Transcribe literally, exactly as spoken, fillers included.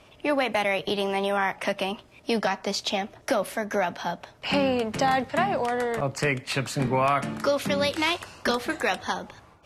You're way better at eating than you are at cooking. You got this, champ. Go for Grubhub. Hey, Dad, could I order... I'll take chips and guac. Go for late night? Go for Grubhub.